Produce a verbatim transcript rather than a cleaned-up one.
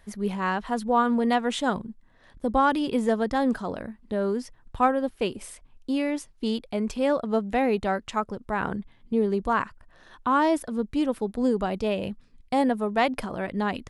we have has won when never shown. The body is of a dun color, nose, part of the face, ears, feet, and tail of a very dark chocolate brown, nearly black, eyes of a beautiful blue by day, and of a red color at night.